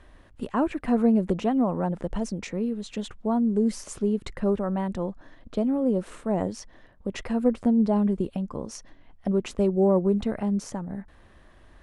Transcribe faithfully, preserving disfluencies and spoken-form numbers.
The outer covering of the general run of the peasantry was just one loose-sleeved coat or mantle, generally of fraise, which covered them down to the ankles, and which they wore winter and summer.